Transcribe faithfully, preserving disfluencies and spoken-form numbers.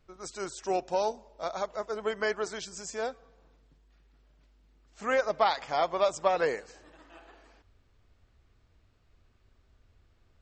Let's do a straw poll. Uh, have, have anybody made resolutions this year? Three at the back have, but that's about it.